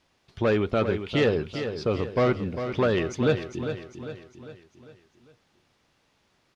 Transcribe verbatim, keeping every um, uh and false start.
play with other play with kids, other kids, so the burden of play is lifted.